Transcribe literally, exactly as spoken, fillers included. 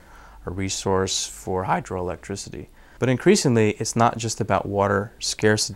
a resource for hydroelectricity. But increasingly, it's not just about water scarcity.